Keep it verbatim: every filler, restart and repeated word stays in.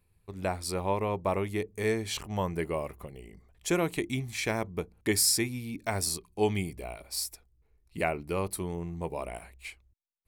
لحظه ها را برای عشق ماندگار کنیم، چرا که این شب قصه ای از امید است. یلداتون مبارک.